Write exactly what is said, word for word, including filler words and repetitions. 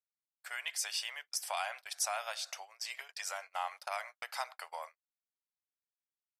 König Sechemib ist vor allem durch zahlreiche Tonsiegel, die seinen Namen tragen, bekannt geworden.